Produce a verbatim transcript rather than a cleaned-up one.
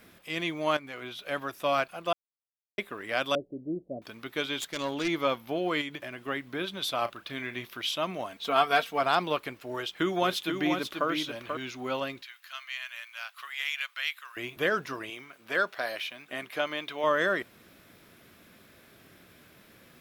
anyone that was ever thought, I'd like a bakery, I'd like to do something, because it's going to leave a void and a great business opportunity for someone. So I, that's what I'm looking for, is who wants to, who be, wants the to be the person who's willing to come in and uh, create a bakery, their dream, their passion, and come into our area.